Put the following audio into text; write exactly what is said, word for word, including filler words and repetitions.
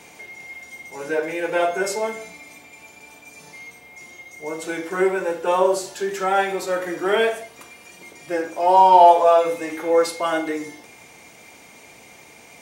What does that mean about this one? Once we've proven that those two triangles are congruent, then all of the corresponding